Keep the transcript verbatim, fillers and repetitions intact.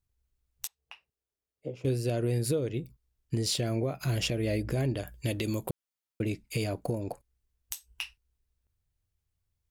Enshozi za Rwenzori nizishangwa aha nsharo ya Uganda na Democratic eya Congo.